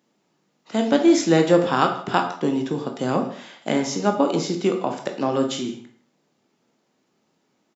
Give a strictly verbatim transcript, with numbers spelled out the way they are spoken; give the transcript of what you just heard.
Tampines Leisure Park Park twenty two Hotel and Singapore Institute of Technology